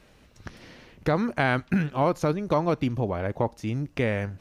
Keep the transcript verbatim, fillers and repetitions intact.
咁誒、呃，我首先講個店鋪為例擴展嘅